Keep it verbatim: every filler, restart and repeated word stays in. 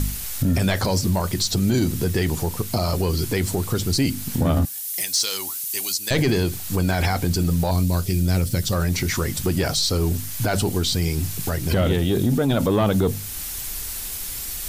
Mm-hmm. And that caused the markets to move the day before, uh, what was it, day before Christmas Eve. Wow. And so it was negative when that happens in the bond market, and that affects our interest rates. But yes, so that's what we're seeing right now. Got it. Yeah, you're bringing up a lot of good